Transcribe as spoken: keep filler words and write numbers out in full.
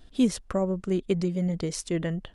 He's probably a divinity student.